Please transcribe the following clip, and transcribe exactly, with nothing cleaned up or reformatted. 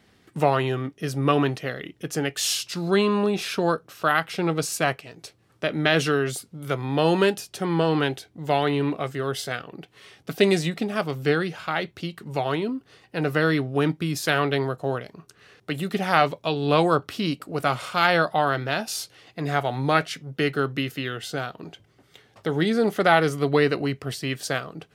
volume is momentary. It's an extremely short fraction of a second that measures the moment-to-moment volume of your sound. The thing is, you can have a very high peak volume and a very wimpy sounding recording. But you could have a lower peak with a higher R M S and have a much bigger, beefier sound. The reason for that is the way that we perceive sound.